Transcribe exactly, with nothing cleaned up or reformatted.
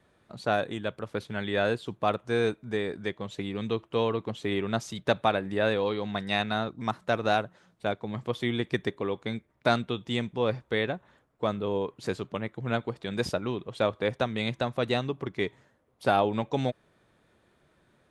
O sea, y la profesionalidad de su parte de, de- de conseguir un doctor o conseguir una cita para el día de hoy o mañana más tardar. O sea, ¿cómo es posible que te coloquen tanto tiempo de espera cuando se supone que es una cuestión de salud? O sea, ustedes también están fallando porque, o sea, uno como